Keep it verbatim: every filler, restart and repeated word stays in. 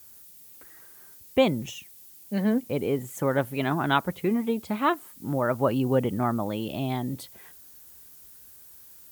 binge. Mm-hmm. It is sort of, you know, an opportunity to have more of what you wouldn't normally. And